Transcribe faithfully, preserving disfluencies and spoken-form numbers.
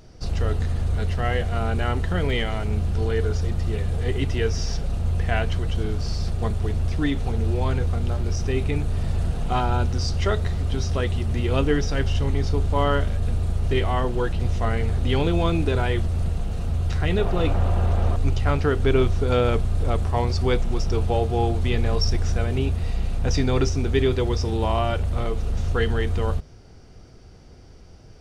Truck a try. Uh, now I'm currently on the latest A T S patch, which is one point three point one if I'm not mistaken. Uh, this truck, just like the others I've shown you so far, they are working fine. The only one that I kind of like encounter a bit of uh, uh, problems with was the Volvo V N L six seventy. As you noticed in the video, there was a lot of frame rate